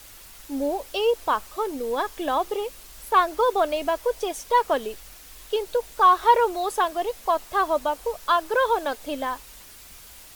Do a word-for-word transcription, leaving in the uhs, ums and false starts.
ମୁଁ ଏଇ ପାଖ ନୂଆ କ୍ଲବ୍‌ରେ ସାଙ୍ଗ ବନେଇବାକୁ ଚେଷ୍ଟା କଲି, କିନ୍ତୁ କାହାର ମୋ ସାଙ୍ଗରେ କଥା ହବାକୁ ଆଗ୍ରହ ନଥିଲା ।